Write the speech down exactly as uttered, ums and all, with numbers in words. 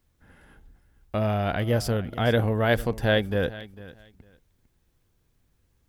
Uh, I guess an Idaho rifle tag that